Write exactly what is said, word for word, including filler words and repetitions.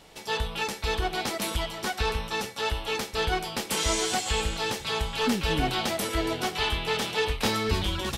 Preview.